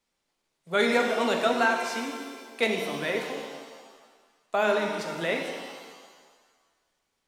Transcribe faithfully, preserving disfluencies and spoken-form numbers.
Ik wil jullie ook de andere kant laten zien. Kenny van Wegel, Paralympisch atleet.